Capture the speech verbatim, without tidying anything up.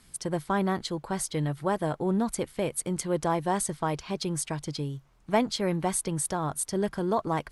to the financial question of whether or not it fits into a diversified hedging strategy, venture investing starts to look a lot like